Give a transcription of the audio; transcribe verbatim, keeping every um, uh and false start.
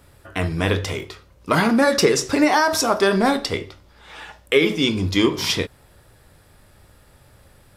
and meditate. Learn how to meditate. There's plenty of apps out there to meditate. Eighth thing you can do, shit.